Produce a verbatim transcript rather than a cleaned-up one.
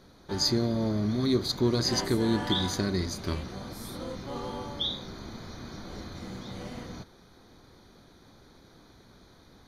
Pareció muy oscuro, así es que voy a utilizar esto.